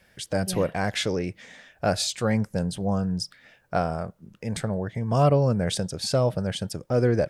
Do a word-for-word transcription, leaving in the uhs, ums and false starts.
That's yeah. what actually uh, strengthens one's uh, internal working model and their sense of self and their sense of other, that